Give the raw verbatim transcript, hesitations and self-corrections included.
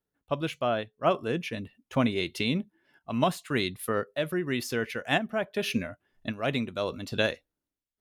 Published by Routledge in twenty eighteen, a must-read for every researcher and practitioner in writing development today.